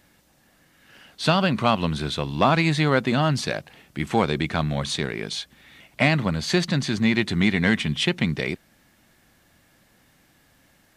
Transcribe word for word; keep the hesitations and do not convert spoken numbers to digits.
Solving problems is a lot easier at the onset, before they become more serious. And when assistance is needed to meet an urgent shipping date,